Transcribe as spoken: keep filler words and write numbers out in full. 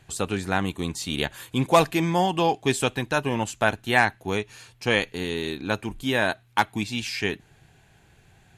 Stato islamico in Siria. In qualche modo questo attentato è uno spartiacque, cioè eh, la Turchia acquisisce